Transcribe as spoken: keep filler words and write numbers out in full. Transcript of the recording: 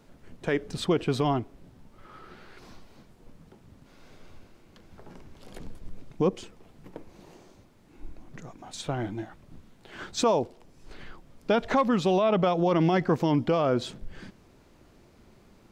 tape the switches on. Whoops. Drop my sign there. So that covers a lot about what a microphone does.